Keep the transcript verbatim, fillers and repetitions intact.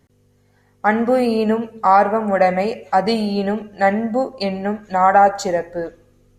அன்பு ஈனும் ஆர்வம் உடைமை அது ஈனும் நண்பு என்னும் நாடாச் சிறப்பு.